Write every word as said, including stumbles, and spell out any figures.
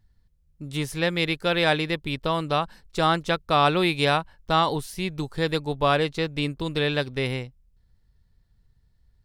जिसलै मेरी घरैआह्‌ली दे पिता हुंदा चानचक्क काल होई गेआ तां उस्सी दुखै दे गुबारै च दिन धुंदले लगदे हे।